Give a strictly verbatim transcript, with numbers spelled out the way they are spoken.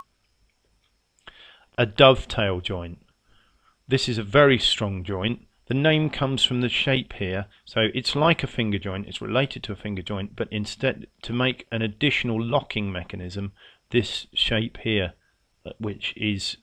A dovetail joint. This is a very strong joint. The name comes from the shape here, so it's like a finger joint, it's related to a finger joint, but instead, to make an additional locking mechanism, this shape here, which is